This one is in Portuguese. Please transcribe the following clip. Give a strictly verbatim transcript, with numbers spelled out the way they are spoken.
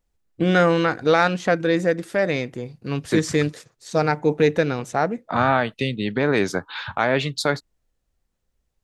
Não, na- lá no xadrez é diferente. Não precisa ser só na cor preta, não, sabe? Ah, entendi, beleza. Aí a gente só